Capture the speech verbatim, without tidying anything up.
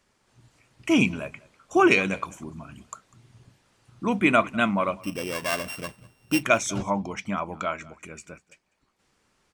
Tényleg, hol élnek a furmányuk? Lupinak nem maradt ideje a válaszra. Picasso hangos nyávogásba kezdett.